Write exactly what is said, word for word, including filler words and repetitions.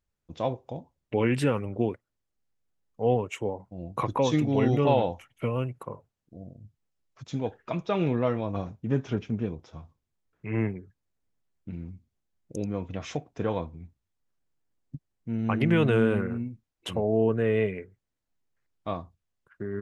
짜볼까? 멀지 않은 곳. 어, 좋아. 어, 그 가까워도 멀면 친구가, 불편하니까. 어, 그 친구가 깜짝 놀랄 만한 이벤트를 준비해 놓자. 음. 음, 오면 그냥 쏙 들어가기. 아니면은 음, 음. 전에 아, 그